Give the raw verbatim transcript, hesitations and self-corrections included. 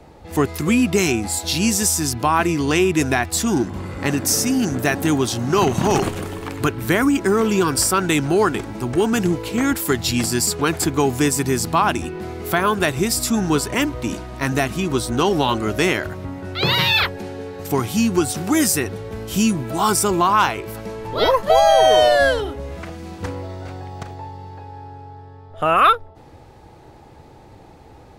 For three days, Jesus' body laid in that tomb, and it seemed that there was no hope. But very early on Sunday morning, the woman who cared for Jesus went to go visit his body, found that his tomb was empty and that he was no longer there. For he was risen. He was alive. Woohoo! Huh?